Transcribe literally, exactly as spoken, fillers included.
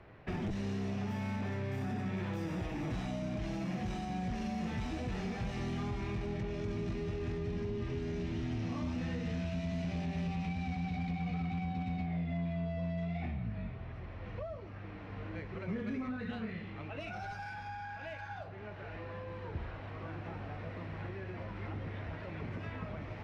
Balik. Balik.